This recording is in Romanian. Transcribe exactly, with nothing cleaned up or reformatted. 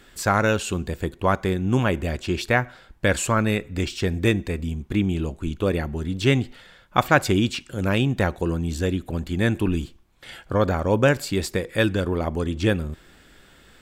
țară sunt efectuate numai de aceștia, persoane descendente din primii locuitori aborigeni, aflați aici înaintea colonizării continentului. Rhoda Roberts este elderul aborigen